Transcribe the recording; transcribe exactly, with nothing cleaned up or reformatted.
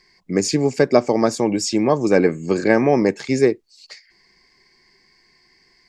Mais si vous faites la formation de six mois, vous allez vraiment maîtriser.